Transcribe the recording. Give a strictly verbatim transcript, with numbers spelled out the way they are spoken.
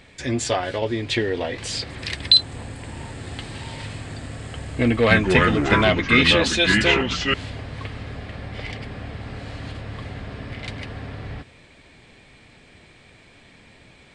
inside, all the interior lights. I'm going to go ahead and take a look at the navigation system.